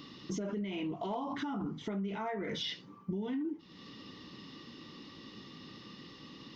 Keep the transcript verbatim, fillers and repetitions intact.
of the name all come from the Irish Muin,